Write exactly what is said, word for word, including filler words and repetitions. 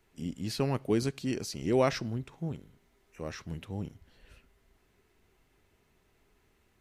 E isso é uma coisa que, assim, eu acho muito ruim. Eu acho muito ruim.